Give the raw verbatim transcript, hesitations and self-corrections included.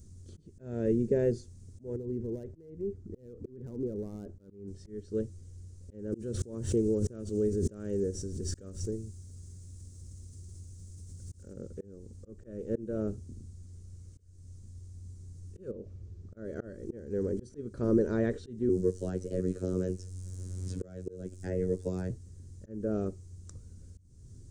uh, you guys want to leave a like, maybe? Yeah, it would help me a lot. I mean, seriously. And I'm just watching one thousand Ways to Die, and this is disgusting. Uh, ew. Okay, and, uh... Ew. Alright, alright, never, never mind. Just leave a comment. I actually do reply to every comment. Surprisingly, like, I reply. And, uh...